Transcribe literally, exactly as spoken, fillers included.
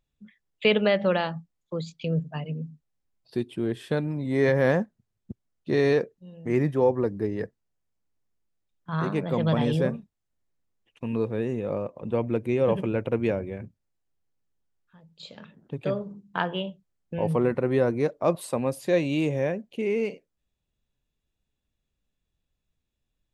फिर मैं थोड़ा सोचती हूँ इस बारे में। सिचुएशन ये है कि हम्म। मेरी जॉब लग गई है। ठीक हाँ, है, वैसे कंपनी बधाई से। हो। सुन तो सही, जॉब लग गई है और ऑफर लेटर भी आ गया है। अच्छा। ठीक तो है, आगे। ऑफर हम्म। लेटर भी आ गया। अब समस्या ये है कि